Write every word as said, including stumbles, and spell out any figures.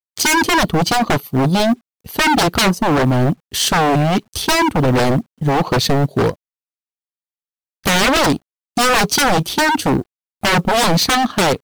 今天的读经和福音分别告诉我们属于天主的人如何生活。达味因为敬畏天主而不愿伤害